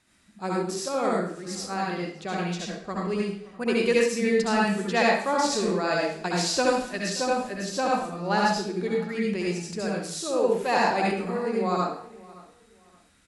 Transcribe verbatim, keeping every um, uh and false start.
I would starve, responded Johnny Chuck promptly. When it gets near time for Jack Frost to arrive, I stuff and stuff and stuff on the last of the good green things until I'm so fat I can hardly walk.